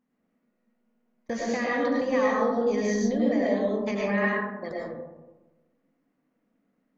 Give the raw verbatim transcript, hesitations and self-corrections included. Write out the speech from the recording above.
The sound of the album is nu metal and rap metal.